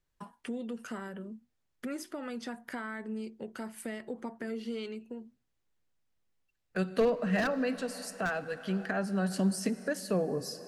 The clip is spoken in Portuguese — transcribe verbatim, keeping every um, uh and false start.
Tudo caro. Principalmente a carne, o café, o papel higiênico. Eu estou realmente assustada. Aqui em casa nós somos cinco pessoas.